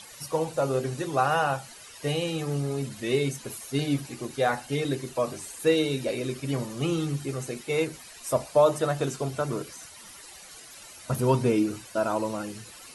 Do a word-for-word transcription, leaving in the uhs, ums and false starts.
os computadores de lá tem um I D específico, que é aquele que pode ser, e aí ele cria um link, não sei o que, só pode ser naqueles computadores. Mas eu odeio dar aula online.